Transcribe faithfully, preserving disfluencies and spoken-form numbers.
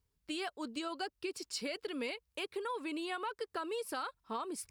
वित्तीय उद्योगक किछु क्षेत्रमे एखनहु विनियमक कमीसँ हम